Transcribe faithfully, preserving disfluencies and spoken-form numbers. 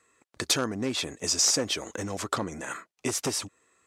Determination is essential in overcoming them. It's this